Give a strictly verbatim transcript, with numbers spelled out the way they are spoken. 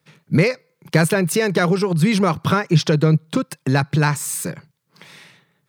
Mais, qu'à cela ne tienne, car aujourd'hui, je me reprends et je te donne toute la place.